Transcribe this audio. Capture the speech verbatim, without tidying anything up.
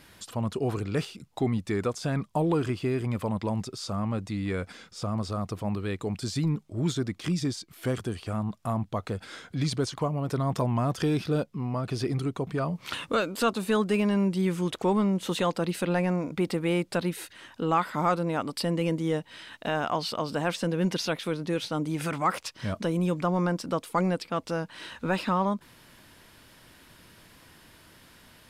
van het overlegcomité. Dat zijn alle regeringen van het land samen die uh, samen zaten van de week om te zien hoe ze de crisis verder gaan aanpakken. Liesbeth, ze kwamen met een aantal maatregelen. Maken ze indruk op jou? Er zaten veel dingen in die je voelt komen. Sociaal tarief verlengen, B T W-tarief laag houden. Ja, dat zijn dingen die je uh, als, als de herfst en de winter straks voor de deur staan, die je verwacht. Ja. Dat je niet op dat moment dat vangnet gaat uh, weghalen.